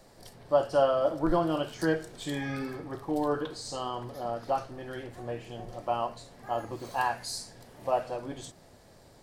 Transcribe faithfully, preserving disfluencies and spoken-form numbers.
But uh, we're going on a trip to record some uh, documentary information about uh, the book of Acts. But uh, we just